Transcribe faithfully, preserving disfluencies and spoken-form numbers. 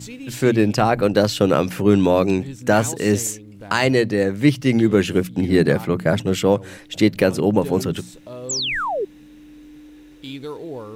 für den Tag und das schon am frühen Morgen. Das ist eine der wichtigen Überschriften hier der Flo Kerschner Show. Steht ganz oben auf unserer